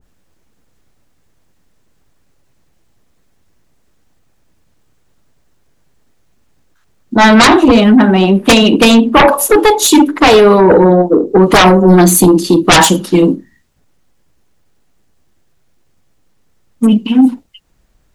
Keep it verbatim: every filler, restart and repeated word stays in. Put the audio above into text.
Não imagino também. Tem, tem pouca fruta típica aí, ou, ou, ou tem alguma assim que tu acha que. Uhum.